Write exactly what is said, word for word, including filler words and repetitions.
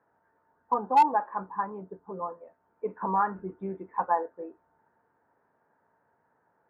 Pendant la campagne de Pologne, il commande le duc de cavalerie.